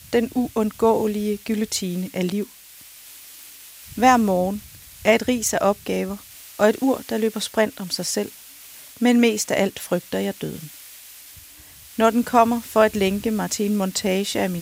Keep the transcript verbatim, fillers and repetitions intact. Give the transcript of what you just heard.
den uundgåelige guillotine af liv. Hver morgen er et ris af opgaver og et ur, der løber sprint om sig selv, men mest af alt frygter jeg døden. Når den kommer for at lænke mig til en montage af min